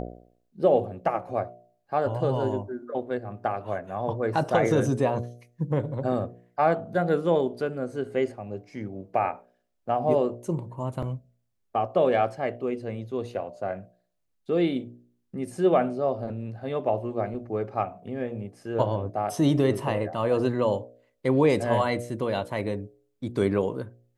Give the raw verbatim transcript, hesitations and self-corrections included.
肉很大块，它的特色就是肉非常大块，哦、然后会塞。它特色是这样。嗯，它那个肉真的是非常的巨无霸，然后这么夸张，把豆芽菜堆成一座小山，所以你吃完之后很很有饱足感，又不会胖，因为你吃了很大、哦、吃一堆菜，然后又是肉。哎，我也超爱吃豆芽菜跟一堆肉的。